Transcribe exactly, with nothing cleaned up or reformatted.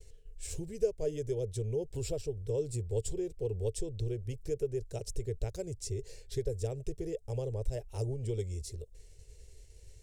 সুবিধা পাইয়ে দেওয়ার জন্য প্রশাসক দল যে বছরের পর বছর ধরে বিক্রেতাদের কাছ থেকে টাকা নিচ্ছে সেটা জানতে পেরে আমার মাথায় আগুন জ্বলে গিয়েছিল।